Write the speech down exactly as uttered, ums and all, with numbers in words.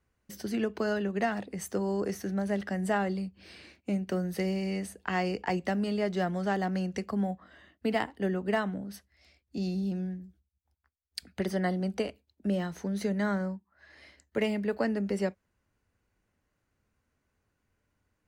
esto sí lo puedo lograr, esto, esto es más alcanzable. Entonces ahí, ahí también le ayudamos a la mente como, mira, lo logramos. Y personalmente me ha funcionado. Por ejemplo, cuando empecé a